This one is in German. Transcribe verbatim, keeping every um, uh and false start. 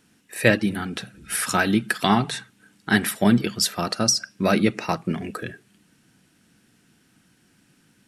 Ferdinand Freiligrath, ein Freund ihres Vaters, war ihr Patenonkel.